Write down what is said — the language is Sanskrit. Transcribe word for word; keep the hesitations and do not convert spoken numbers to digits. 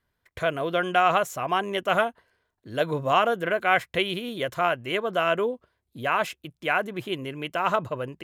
काष्ठनौदण्डाः सामान्यतः लघुभारदृढकाष्ठैः यथा देवदारु, याश् इत्यादिभिः निर्मिताः भवन्ति।